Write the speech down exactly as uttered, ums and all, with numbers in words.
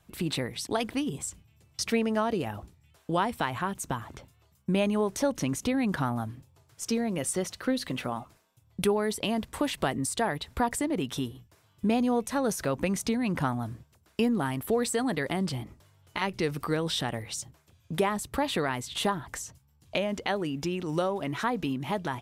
Features like these: streaming audio, Wi-Fi hotspot, manual tilting steering column, steering assist cruise control, doors and push-button start proximity key, manual telescoping steering column, inline four-cylinder engine, active grille shutters, gas pressurized shocks, and L E D low and high beam headlights.